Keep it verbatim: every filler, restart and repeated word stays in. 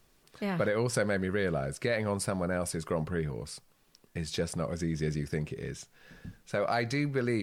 Yeah. But it also made me realise getting on someone else's Grand Prix horse is just not as easy as you think it is. So I do believe